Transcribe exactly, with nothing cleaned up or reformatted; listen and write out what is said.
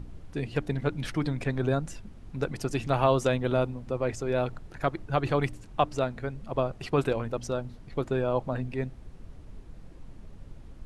ich habe den halt im Studium kennengelernt und hat mich zu sich nach Hause eingeladen und da war ich so, ja, habe hab ich auch nicht absagen können, aber ich wollte ja auch nicht absagen. Ich wollte ja auch mal hingehen.